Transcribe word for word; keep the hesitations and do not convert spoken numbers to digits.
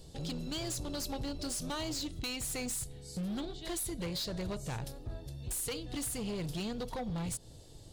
que mesmo nos momentos mais difíceis, nunca se deixa derrotar, sempre se reerguendo com mais